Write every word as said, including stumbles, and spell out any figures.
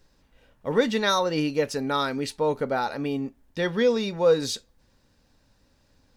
Originality, he gets a nine. We spoke about. I mean, there really was